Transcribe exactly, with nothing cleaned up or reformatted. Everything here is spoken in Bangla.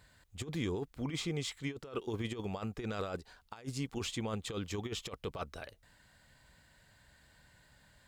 যদিও পুলিশি নিষ্ক্রিয়তার অভিযোগ মানতে নারাজ আইজি পশ্চিমাঞ্চল যোগেশ চট্টোপাধ্যায়।